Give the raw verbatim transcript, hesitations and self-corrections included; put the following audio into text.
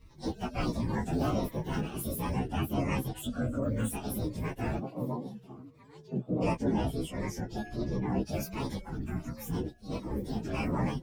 Hitapäisen huoltojärjestetään sisällöltään sellaiseksi kuin kunnassa esiintyvä tarve edellyttää. Kunnilla tulee siis olla subjektiivinen oikeus päihdekuntoutukseen ja kuntien tulee huolehtia